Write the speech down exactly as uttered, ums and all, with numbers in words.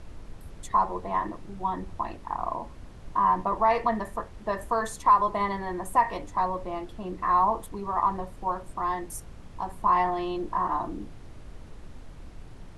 travel ban one point oh. Um, but right when the, fir the first travel ban and then the second travel ban came out, we were on the forefront of filing um,